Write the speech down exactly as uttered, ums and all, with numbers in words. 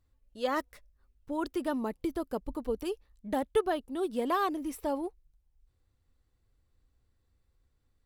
యాక్. పూర్తిగా మట్టితో కప్పుకుపోతే డర్ట్ బైక్ను ఎలా ఆనందిస్తావు?